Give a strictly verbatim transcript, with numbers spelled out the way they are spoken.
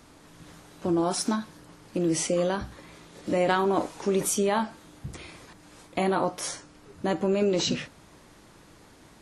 ponosna in vesela, da je ravno policija ena od najpomembnejših